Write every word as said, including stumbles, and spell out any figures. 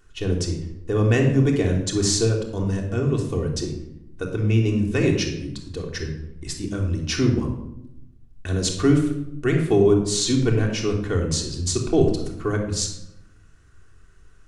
Geneti, there were men who began to assert on their own authority that the meaning they attribute to the doctrine is the only true one, and as proof bring forward supernatural occurrences in support of the correctness.